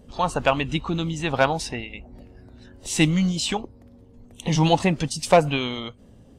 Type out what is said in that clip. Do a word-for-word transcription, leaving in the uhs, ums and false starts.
points, ça permet d'économiser vraiment ses, ses munitions. Et je vais vous montrer une petite phase de,